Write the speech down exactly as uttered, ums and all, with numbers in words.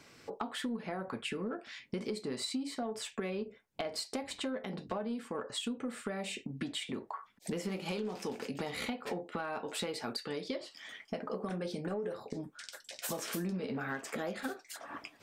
Aksu Hair Couture. Dit is de Sea Salt Spray. Adds texture and body for a super fresh beach look. Dit vind ik helemaal top. Ik ben gek op, uh, op zeezoutspreetjes. Heb ik ook wel een beetje nodig om wat volume in mijn haar te krijgen.